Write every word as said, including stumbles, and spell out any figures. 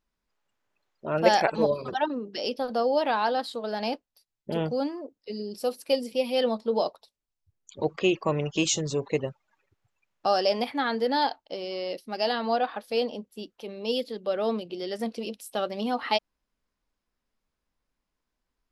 عندك حق طبعا. فمؤخرا بقيت ادور على شغلانات مم. تكون السوفت سكيلز فيها هي المطلوبة اكتر. اوكي، communications وكده. اه لان احنا عندنا آه، في مجال العمارة حرفيا انت كمية البرامج اللي لازم تبقي بتستخدميها وحاجة